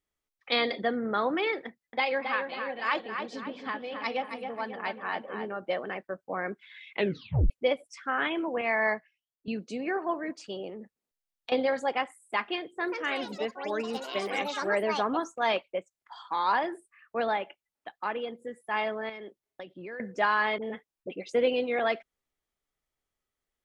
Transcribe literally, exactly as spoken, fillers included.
And the moment that you're that having, or that I think you should be having, I guess is the one that I've had, you know, a bit when I perform. And this time where you do your whole routine and there's like a second sometimes before you finish where there's almost like this pause where like the audience is silent, like you're done, like you're sitting in your like